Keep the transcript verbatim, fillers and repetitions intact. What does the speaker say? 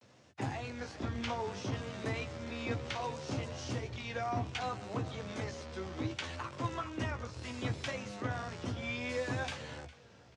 Hey, Mister Motion, make me a potion, shake it all up with your mystery. How come I've never seen your face round here?